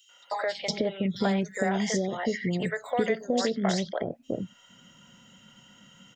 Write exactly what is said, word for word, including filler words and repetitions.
Griffin playing throughout his life, he recorded more sparsely.